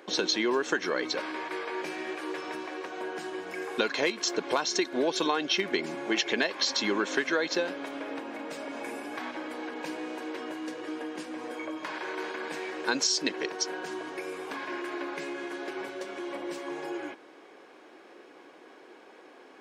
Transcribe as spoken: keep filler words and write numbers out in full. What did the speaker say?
to your refrigerator. Locate the plastic waterline tubing which connects to your refrigerator and snip it.